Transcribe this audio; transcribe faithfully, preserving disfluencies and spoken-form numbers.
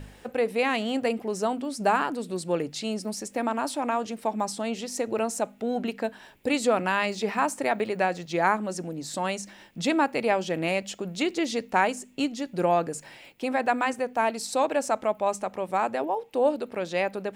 Prevê ainda a inclusão dos dados dos boletins no Sistema Nacional de Informações de Segurança Pública, prisionais, de rastreabilidade de armas e munições, de material genético, de digitais e de drogas. Quem vai dar mais detalhes sobre essa proposta aprovada é o autor do projeto, o